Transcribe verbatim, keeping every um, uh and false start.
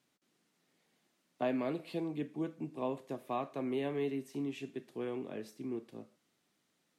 Bei manchen Geburten braucht der Vater mehr medizinische Betreuung als die Mutter.